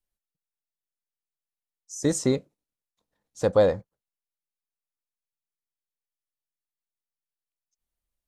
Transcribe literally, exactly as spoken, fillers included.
Sí, sí, se puede.